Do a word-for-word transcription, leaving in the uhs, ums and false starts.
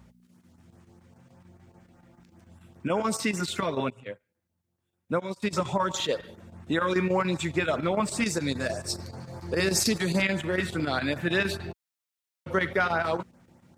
No one sees the struggle in here. No one sees the hardship, the early mornings you get up. No one sees any of that. They just see if your hands raised or not. And if it is, great guy, I